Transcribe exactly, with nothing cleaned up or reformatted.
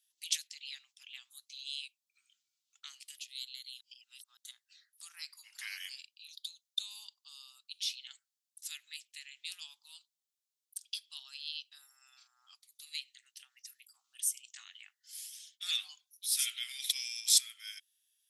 bigiotteria, non parliamo di mh, alta gioielleria. Vorrei comprare il tutto uh, in Cina, far mettere il mio logo e poi uh, appunto venderlo tramite un e-commerce in Italia. Ah, però, sarebbe molto sarebbe